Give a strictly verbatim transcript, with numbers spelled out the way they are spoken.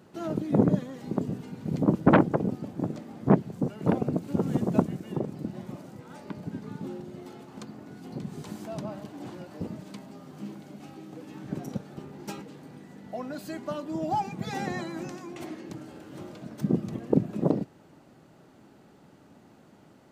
On ne sait pas d'où on vient.